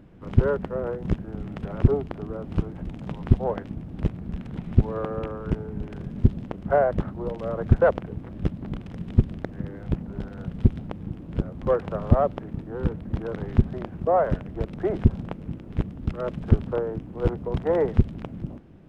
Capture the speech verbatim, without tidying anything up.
But they're trying to dilute the resolution to a point where the PACs will not accept it. And uh, of course our object here is to get a ceasefire, to get peace, not to play political games.